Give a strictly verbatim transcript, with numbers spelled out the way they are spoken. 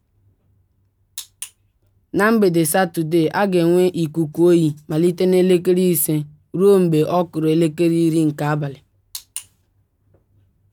Na mgbede Satọde, a ga-enwe ikuku oyi malite n'elekere ise ruo mgbe ọ kụrụ elekere iri nke abalị.